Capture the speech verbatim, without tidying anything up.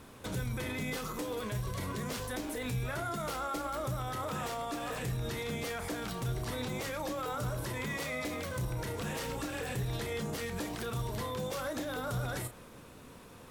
اللي يخونك انت بتلام، اللي يحبك واللي يوافي، اللي بتذكره هو ناس.